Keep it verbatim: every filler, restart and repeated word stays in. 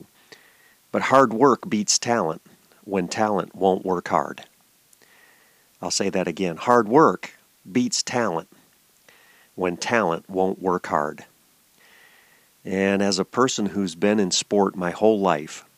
But hard work beats talent when talent won't work hard. I'll say that again. Hard work beats talent when talent won't work hard. And as a person who's been in sport my whole life,